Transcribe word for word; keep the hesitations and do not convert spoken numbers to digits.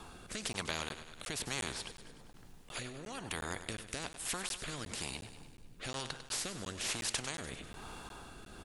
Thinking about it, Chris mused. I wonder if that first palanquin held someone she's to marry.